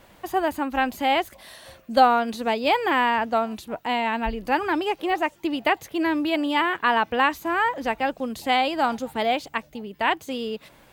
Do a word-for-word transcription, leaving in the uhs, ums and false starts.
de Sant Francesc, doncs veient, eh, doncs, eh, analitzant una mica quines activitats, quin ambient hi ha a la plaça, ja que el Consell doncs, ofereix activitats i